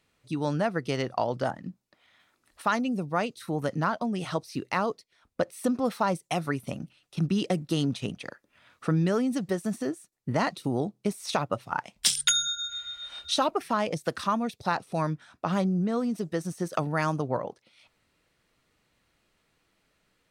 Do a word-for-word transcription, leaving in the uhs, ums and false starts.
you will never get it all done. Finding the right tool that not only helps you out, but simplifies everything can be a game changer. For millions of businesses, that tool is Shopify. Shopify is the commerce platform behind millions of businesses around the world.